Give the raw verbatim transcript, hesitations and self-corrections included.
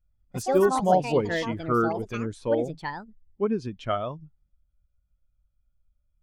A still small voice she heard within her soul. What is it, child? What is it, child?